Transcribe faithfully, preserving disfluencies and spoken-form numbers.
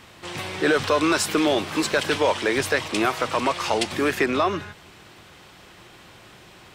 I løpet av den neste måneden skal jeg tilbakelegge strekningen fra Kamakaltio i Finland